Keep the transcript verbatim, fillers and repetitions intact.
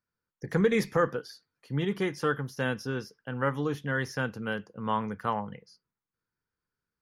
The committee's purpose: communicate circumstances and revolutionary sentiment among the colonies.